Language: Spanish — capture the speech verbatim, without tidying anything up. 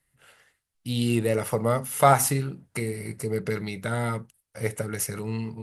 y de la forma fácil que, que me permita establecer un,